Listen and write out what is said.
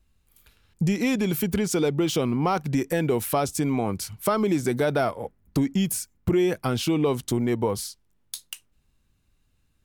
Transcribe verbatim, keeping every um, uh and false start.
The Eid al-Fitr celebration marked the end of fasting month. Families they gather to eat, pray, and show love to neighbors.